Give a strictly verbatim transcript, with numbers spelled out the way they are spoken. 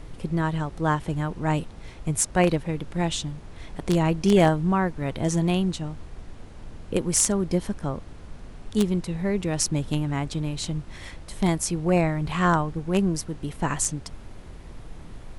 He could not help laughing outright, in spite of her depression, at the idea of Margaret as an angel. It was so difficult, even to her dressmaking imagination, to fancy where and how the wings would be fastened.